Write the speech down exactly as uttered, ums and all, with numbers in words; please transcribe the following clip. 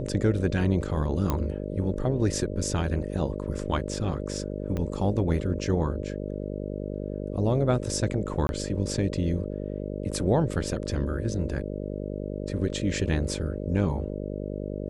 To go to the dining car alone, you will probably sit beside an elk with white socks, who will call the waiter George. Along about the second course, he will say to you, "It's warm for September, isn't it?" To which you should answer, "No."